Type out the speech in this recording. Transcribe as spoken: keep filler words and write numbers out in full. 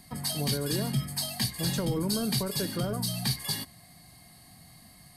como debería. Mucho volumen, fuerte y claro.